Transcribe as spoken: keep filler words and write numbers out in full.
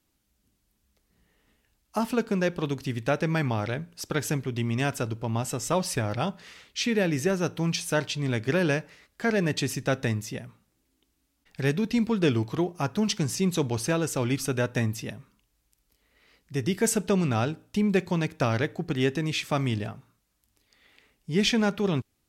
Află când ai productivitate mai mare, spre exemplu dimineața, după masa sau seara, și realizează atunci sarcinile grele care necesită atenție. Redu timpul de lucru atunci când simți oboseală sau lipsă de atenție. Dedică săptămânal timp de conectare cu prietenii și familia. Ieși în natură